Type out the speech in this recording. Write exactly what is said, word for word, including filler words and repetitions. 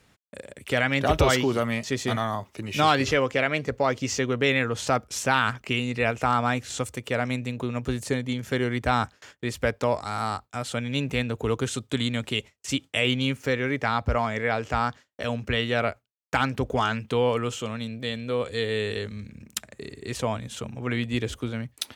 Eh, chiaramente poi scusami sì, sì. No, no, no, finisci. No, dicevo, chiaramente poi chi segue bene lo sa, sa che in realtà Microsoft è chiaramente in una posizione di inferiorità rispetto a, a Sony e Nintendo. Quello che sottolineo è che sì, è in inferiorità, però in realtà è un player tanto quanto lo sono Nintendo e, e Sony, insomma. Volevi dire, scusami?